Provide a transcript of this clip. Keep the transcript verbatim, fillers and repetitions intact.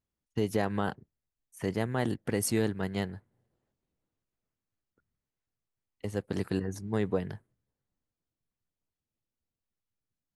Se llama, se llama El precio del mañana. Esa película es muy buena.